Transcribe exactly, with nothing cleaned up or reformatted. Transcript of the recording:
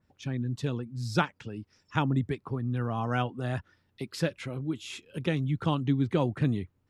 blockchain and tell exactly how many Bitcoin there are out there, et cetera, which, again, you can't do with gold, can you?